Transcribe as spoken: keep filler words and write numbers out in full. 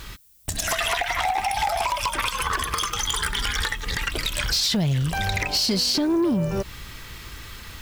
水是生命，